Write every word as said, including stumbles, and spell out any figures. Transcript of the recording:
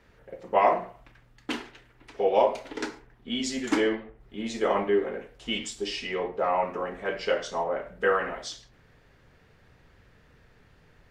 at the bottom, pull up, easy to do, easy to undo, and it keeps the shield down during head checks and all that. Very nice.